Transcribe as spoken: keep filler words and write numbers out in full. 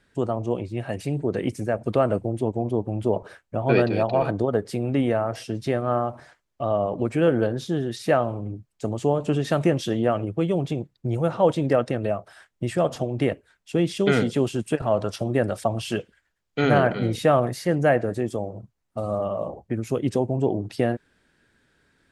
作当中已经很辛苦的一直在不断的工作工作工作，然后对呢，你要花很对对，多的精力啊、时间啊，呃，我觉得人是像怎么说，就是像电池一样，你会用尽，你会耗尽掉电量，你需要充电，所以休息嗯就是最好的充电的方式。那你嗯嗯像现在的这种呃，比如说一周工作五天。